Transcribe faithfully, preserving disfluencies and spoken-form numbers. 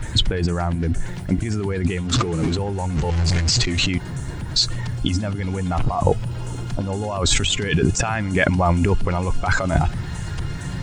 players around him, and because of the way the game was going, it was all long balls against two humans. He's never going to win that battle. And although I was frustrated at the time and getting wound up, when I look back on it, I